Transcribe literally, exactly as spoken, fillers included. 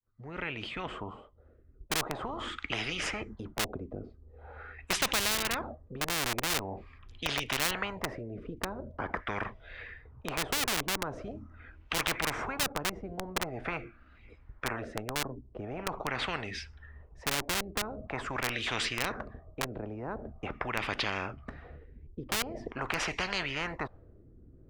muy religiosos, pero Jesús les dice hipócritas. Esta palabra viene del griego y literalmente significa actor. Y Jesús los llama así porque por fuera parecen hombres de fe, pero el Señor, que ve en los corazones, se da cuenta que su religiosidad en realidad es pura fachada. ¿Y qué es lo que hace tan evidente